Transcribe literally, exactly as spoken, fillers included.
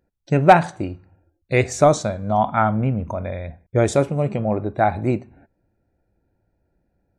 که وقتی احساس ناامنی میکنه یا احساس میکنه که مورد تهدید